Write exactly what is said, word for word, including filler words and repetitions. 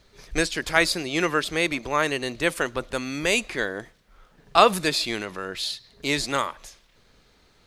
Mister Tyson, the universe may be blind and indifferent, but the maker of this universe is not.